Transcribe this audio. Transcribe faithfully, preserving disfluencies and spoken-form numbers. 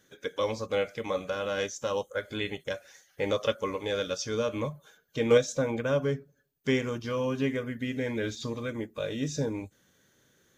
te vamos a tener que mandar a esta otra clínica en otra colonia de la ciudad, ¿no? Que no es tan grave, pero yo llegué a vivir en el sur de mi país, en